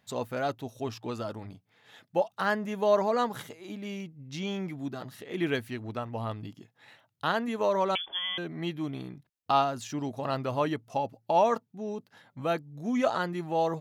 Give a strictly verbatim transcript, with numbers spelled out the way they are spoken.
مسافرت تو خوشگذرونی. با اندی وارهول هم خیلی جینگ بودن، خیلی رفیق بودن با هم دیگه. اندی وارهول هم میدونین از شروع کننده های پاپ آرت بود و گویا اندی وارهول